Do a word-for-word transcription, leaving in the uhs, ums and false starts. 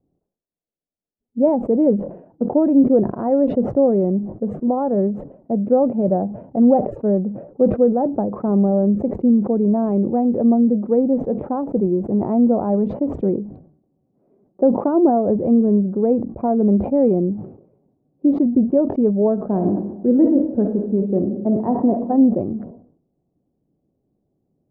Yes, it is. According to an Irish historian, the slaughters at Drogheda and Wexford, which were led by Cromwell in sixteen forty-nine, ranked among the greatest atrocities in Anglo-Irish history. Though Cromwell is England's great parliamentarian, he should be guilty of war crimes, religious persecution, and ethnic cleansing.